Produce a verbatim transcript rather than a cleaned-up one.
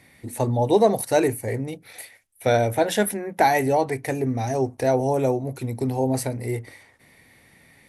فالموضوع ده مختلف، فاهمني؟ ف... فانا شايف ان انت عادي اقعد اتكلم معاه وبتاع، وهو لو ممكن يكون هو مثلا ايه